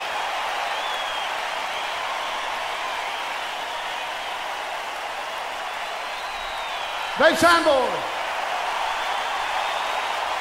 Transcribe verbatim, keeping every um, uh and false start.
Dave Sanborn.